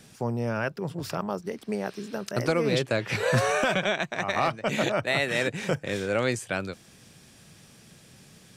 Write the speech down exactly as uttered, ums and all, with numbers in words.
telefóne a ja tu som sama s deťmi a ty si tam sa jedeš. A to robí aj tak. Aha. ne, ne, ne, ne, robím srandu.